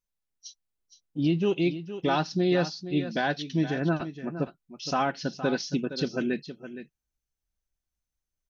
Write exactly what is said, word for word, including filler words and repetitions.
ये जो एक क्लास में या एक बैच में जो है ना, मतलब साठ सत्तर अस्सी बच्चे भर लेते,